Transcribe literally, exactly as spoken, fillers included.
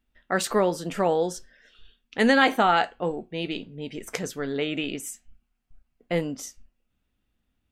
our scrolls and trolls. And then I thought, oh, maybe, maybe it's because we're ladies. And